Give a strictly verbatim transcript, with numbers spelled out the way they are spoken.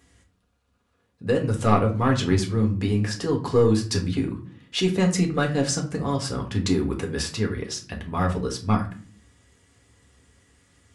Then the thought of Marjorie's room being still closed to view, she fancied might have something also to do with the mysterious and marvelous mark.